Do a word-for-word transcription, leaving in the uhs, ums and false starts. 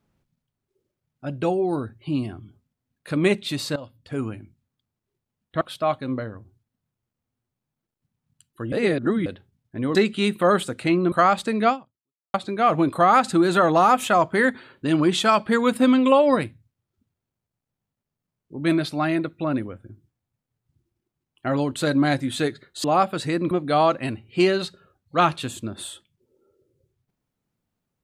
Adore Him. Commit yourself to Him. Turn stock and barrel. For you dead, rooted, and you'll seek ye first the kingdom of Christ and God. Christ and God. When Christ, who is our life, shall appear, then we shall appear with Him in glory. We'll be in this land of plenty with Him. Our Lord said in Matthew six, life is hidden of God and His righteousness.